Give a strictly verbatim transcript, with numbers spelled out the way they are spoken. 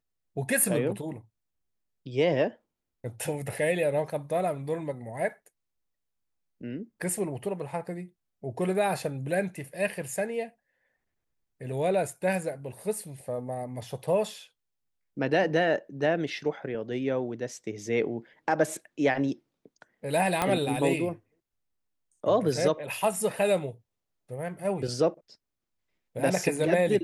وكسب ايوه. البطوله. ياه. انت متخيل؟ يعني هو كان طالع من دور المجموعات، امم. كسب البطوله بالحركه دي. وكل ده عشان بلانتي في اخر ثانيه الولا استهزأ بالخصم فما ما شطهاش. ما ده ده ده مش روح رياضيه، وده استهزاء و... اه بس يعني الاهلي عمل ال- اللي الموضوع. عليه. اه انت فاهم؟ بالظبط. الحظ خدمه تمام قوي. بالظبط. انا بس بجد كزمالك